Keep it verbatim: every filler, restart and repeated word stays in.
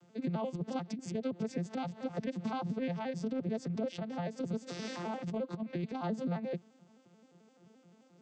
Genauso praktizierte Prozesskraft Active Pathway heißt oder wie es in Deutschland heißt, es ist vollkommen egal, solange